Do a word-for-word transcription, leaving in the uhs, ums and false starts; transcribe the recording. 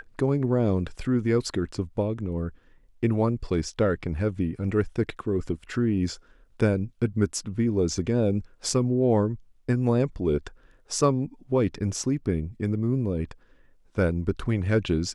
going round through the outskirts of Bognor, in one place dark and heavy under a thick growth of trees, then, amidst villas again, some warm and lamplit, some white and sleeping in the moonlight, then between hedges